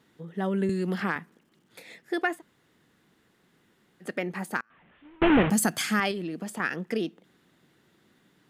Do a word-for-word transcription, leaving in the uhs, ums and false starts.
เราลืมค่ะคือภาษาจะเป็นภาษาไม่เหมือนภาษาไทยหรือภาษาอังกฤษ